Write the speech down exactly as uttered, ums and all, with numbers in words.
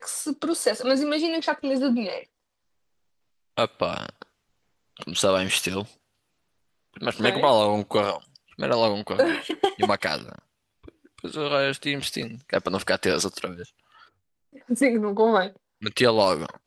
que se processa. Mas imagina que já tinhas o dinheiro. Opá, começava a investi-lo. Mas primeiro comprar Ok. logo um carrão. Primeiro é logo um carrão. E uma casa. Depois o resto ia investindo. Que é para não ficar teso outra vez. Sim, não convém. Metia logo